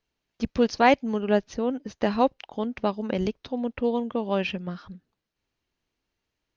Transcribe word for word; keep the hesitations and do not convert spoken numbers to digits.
Die Pulsweitenmodulation ist der Hauptgrund, warum Elektromotoren Geräusche machen.